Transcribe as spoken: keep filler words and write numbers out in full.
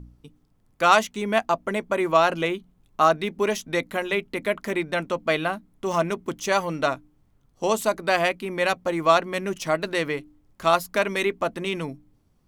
ਕਾਸ਼ ਕਿ ਮੈਂ ਆਪਣੇ ਪਰਿਵਾਰ ਲਈ "ਆਦਿਪੁਰਸ਼" ਦੇਖਣ ਲਈ ਟਿਕਟ ਖ਼ਰੀਦਣ ਤੋਂ ਪਹਿਲਾਂ ਤੁਹਾਨੂੰ ਪੁੱਛਿਆ ਹੁੰਦਾ। ਹੋ ਸਕਦਾ ਹੈ ਕਿ ਮੇਰਾ ਪਰਿਵਾਰ ਮੈਨੂੰ ਛੱਡ ਦੇਵੇ, ਖ਼ਾਸਕਰ ਮੇਰੀ ਪਤਨੀ ਨੂੰ।